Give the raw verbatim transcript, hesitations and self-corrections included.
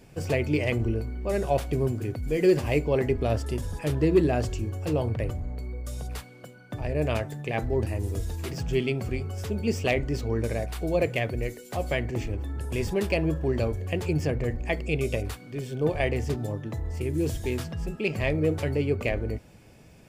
slightly angular for an optimum grip, made with high quality plastic, and they will last you a long time. Iron Art Clapboard Hanger. It is drilling free. Simply slide this holder rack over a cabinet or pantry shelf. The placement can be pulled out and inserted at any time. There is no adhesive model. Save your space. Simply hang them under your cabinet.